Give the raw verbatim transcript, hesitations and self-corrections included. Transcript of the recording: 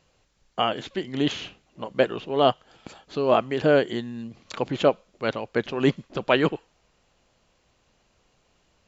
uh speak English not bad also lah. So I meet her in coffee shop when I was patrolling Toa-Payoh